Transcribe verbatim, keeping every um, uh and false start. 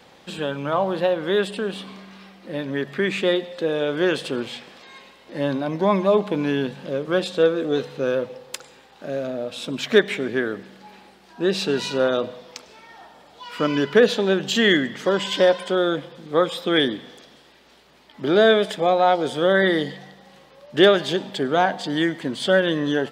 And we always have visitors, and we appreciate uh, visitors. And I'm going to open the uh, rest of it with uh, uh, some scripture here. This is uh, from the Epistle of Jude, first chapter, verse three. Beloved, while I was very diligent to write to you concerning your